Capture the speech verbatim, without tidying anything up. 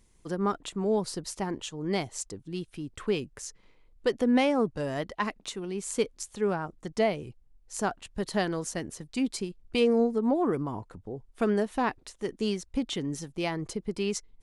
a much more substantial nest of leafy twigs, but the male bird actually sits throughout the day, such paternal sense of duty being all the more remarkable from the fact that these pigeons of the Antipodes